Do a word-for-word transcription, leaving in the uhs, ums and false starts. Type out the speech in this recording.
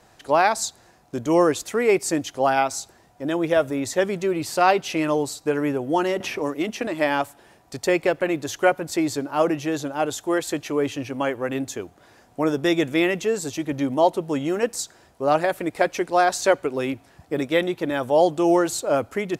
glass. The door is three eighths inch glass, and then we have these heavy-duty side channels that are either one inch or inch and a half to take up any discrepancies and outages and out-of-square situations you might run into. One of the big advantages is you can do multiple units without having to cut your glass separately, and again, you can have all doors uh, predetermined